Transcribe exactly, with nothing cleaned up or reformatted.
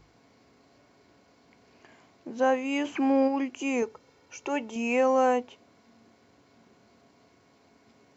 завис мультик что делать